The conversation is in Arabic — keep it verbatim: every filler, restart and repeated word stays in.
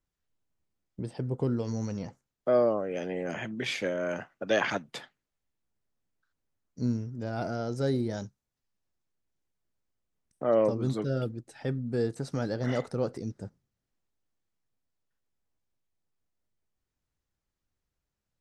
بتحب كله عموما يعني. اه يعني ما احبش آه، اضايق حد. امم ده آه، زي يعني. اه طب انت بالظبط. بتحب تسمع الاغاني اكتر وقت امتى؟